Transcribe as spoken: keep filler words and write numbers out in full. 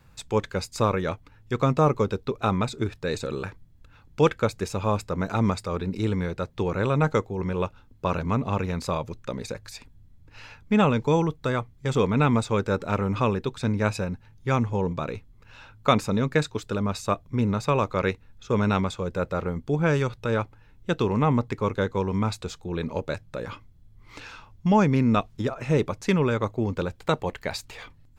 podcast-sarja, joka on tarkoitettu M S-yhteisölle. Podcastissa haastamme M S-taudin ilmiöitä tuoreilla näkökulmilla paremman arjen saavuttamiseksi. Minä olen kouluttaja ja Suomen M S-hoitajat ry:n hallituksen jäsen Jan Holmberg. Kanssani on keskustelemassa Minna Salakari, Suomen M S-hoitajat ry:n puheenjohtaja ja Turun ammattikorkeakoulun Master Schoolin opettaja. Moi Minna ja heipat sinulle, joka kuuntelet tätä podcastia.